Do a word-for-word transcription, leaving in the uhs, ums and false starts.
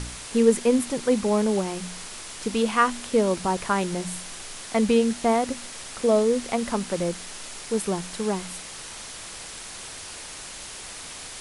He was instantly borne away, to be half killed by kindness, and being fed, clothed, and comforted, was left to rest.